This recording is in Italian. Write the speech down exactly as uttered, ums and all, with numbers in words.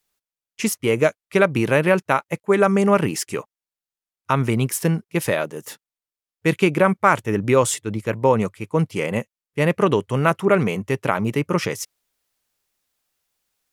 Ci spiega che la birra in realtà è quella meno a rischio, am wenigsten gefährdet, perché gran parte del biossido di carbonio che contiene viene prodotto naturalmente tramite i processi